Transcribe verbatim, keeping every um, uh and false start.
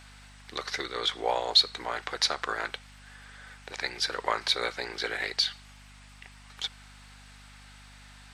look through those walls that the mind puts up around the things that it wants or the things that it hates.